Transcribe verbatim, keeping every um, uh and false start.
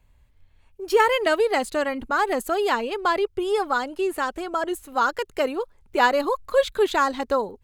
જ્યારે નવી રેસ્ટોરન્ટમાં રસોઈયાએ મારી પ્રિય વાનગી સાથે મારું સ્વાગત કર્યું ત્યારે હું ખુશખુશાલ હતો.